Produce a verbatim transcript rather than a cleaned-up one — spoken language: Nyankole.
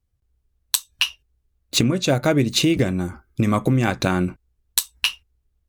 Kimwe kya kabiri ky'igana ni makumi ataano.